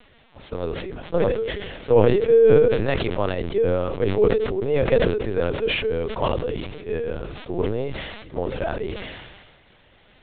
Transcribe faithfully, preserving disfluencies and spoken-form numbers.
Azt hiszem az a cím. Na mindegy. Szóval, hogy ö, neki van egy, ö, vagy volt egy turné, a kétezer-tizenötös ö, kanadai ö, turné, Montreali